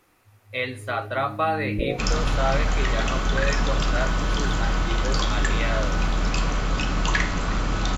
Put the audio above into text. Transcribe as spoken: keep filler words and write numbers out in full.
El sátrapa de Egipto sabe que ya no puede contar con sus antiguos aliados.